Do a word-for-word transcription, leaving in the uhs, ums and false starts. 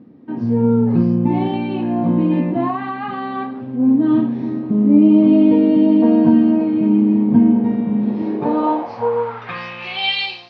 Tuesday you'll be back for my thing. On Tuesday